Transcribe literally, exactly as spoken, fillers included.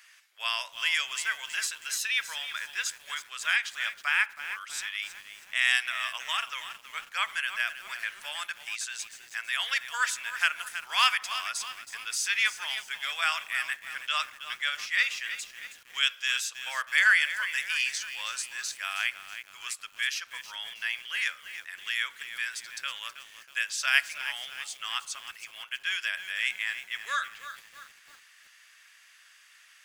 while Leo was there. Well, this the city of Rome at this point was actually a backwater city, and uh, a lot of the government at that point had fallen to pieces, and the only person that had enough gravitas in the city of Rome to go out and conduct negotiations with this barbarian from the east was this guy who was the bishop of Rome named Leo. And Leo convinced Attila that sacking Rome was not something he wanted to do that day, and it worked.